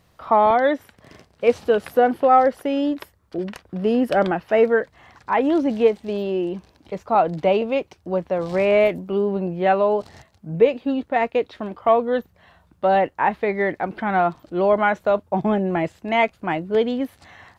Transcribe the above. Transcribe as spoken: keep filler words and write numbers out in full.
cars. It's the sunflower seeds. These are my favorite. I usually get the, it's called David, with the red, blue, and yellow. Big, huge package from Kroger's. But I figured I'm trying to lure myself on my snacks, my goodies.